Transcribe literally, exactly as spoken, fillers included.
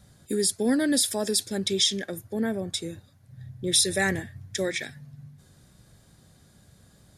He was born on his father's plantation of Bonaventure, near Savannah, Georgia.